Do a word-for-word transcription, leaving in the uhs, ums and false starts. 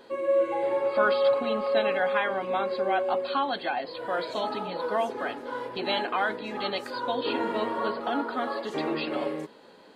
First, Queens Senator Hiram Montserrat apologized for assaulting his girlfriend. He then argued an expulsion vote was unconstitutional.